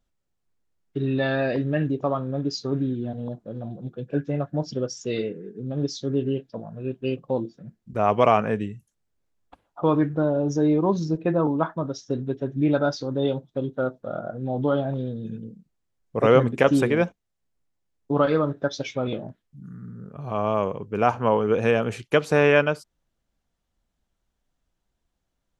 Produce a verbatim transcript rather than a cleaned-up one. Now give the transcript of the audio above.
ال- المندي طبعا، المندي السعودي يعني أنا ممكن كلت هنا في مصر، بس المندي السعودي غير طبعا، غير غير خالص يعني. ده عبارة عن ايه دي؟ هو بيبقى زي رز كده ولحمة، بس بتتبيلة بقى سعودية مختلفة، فالموضوع يعني قريبة من أجمل الكبسة بكتير يعني. كده؟ قريبة من الكبسة شوية يعني. مم، اه بلحمة و- هي مش الكبسة هي نفس.